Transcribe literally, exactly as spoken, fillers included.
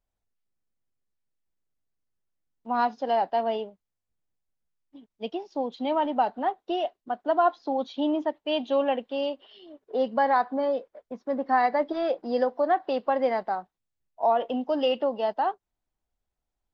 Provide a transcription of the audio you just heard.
वहां से चला जाता है वही। लेकिन सोचने वाली बात ना कि मतलब आप सोच ही नहीं सकते जो लड़के, एक बार रात में इसमें दिखाया था कि ये लोग को ना पेपर देना था और इनको लेट हो गया था।